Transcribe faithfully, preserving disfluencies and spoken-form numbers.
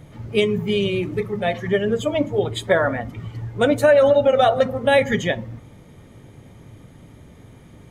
in the liquid nitrogen in the swimming pool experiment. Let me tell you a little bit about liquid nitrogen.